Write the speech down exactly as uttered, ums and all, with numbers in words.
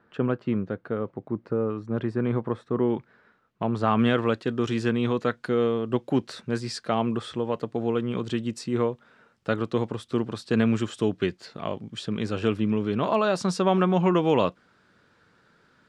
čem letím, tak pokud z neřízeného prostoru mám záměr vletět do řízeného, tak dokud nezískám doslova to povolení od řídícího, tak do toho prostoru prostě nemůžu vstoupit. A už jsem i zažil výmluvy. No ale já jsem se vám nemohl dovolat.